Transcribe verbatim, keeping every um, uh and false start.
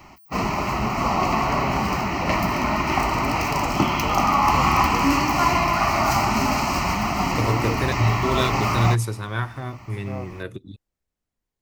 فكرتني بمقولة كنت أنا لسه سامعها من